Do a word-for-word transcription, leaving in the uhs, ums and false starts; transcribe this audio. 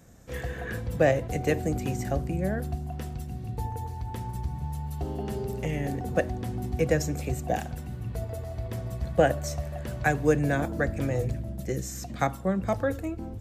but it definitely tastes healthier. And but it doesn't taste bad. But I would not recommend this popcorn popper thing.